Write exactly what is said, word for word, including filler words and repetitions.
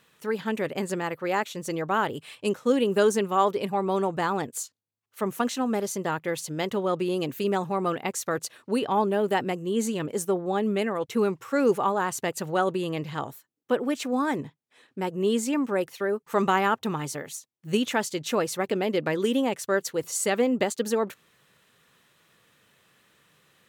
three hundred enzymatic reactions in your body, including those involved in hormonal balance. From functional medicine doctors to mental well-being and female hormone experts, we all know that magnesium is the one mineral to improve all aspects of well-being and health. But which one? Magnesium Breakthrough from Bioptimizers, the trusted choice recommended by leading experts with seven best-absorbed